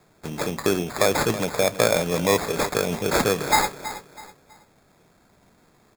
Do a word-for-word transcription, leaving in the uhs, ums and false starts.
including Phi Sigma Kappa and Yomophis during his service.